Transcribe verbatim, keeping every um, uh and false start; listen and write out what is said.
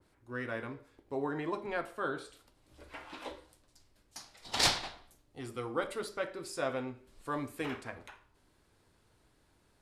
Great item. But what we're going to be looking at first is the Retrospective seven from Think Tank.